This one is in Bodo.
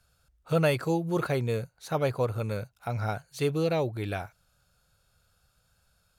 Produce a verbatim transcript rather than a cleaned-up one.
होनायखौ बुरखायनो साबायखर होनो आंहा जेबो राव गैला।